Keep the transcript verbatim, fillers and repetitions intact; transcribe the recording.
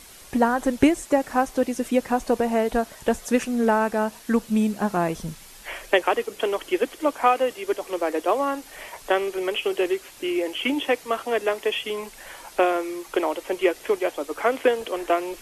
Blasen, bis der Castor, diese vier Castor-Behälter, das Zwischenlager Lubmin erreichen. Ja, gerade gibt es dann noch die Sitzblockade, die wird noch eine Weile dauern. Dann sind Menschen unterwegs, die einen Schienencheck machen entlang der Schienen. Ähm, genau, das sind die Aktionen, die erstmal bekannt sind. Und dann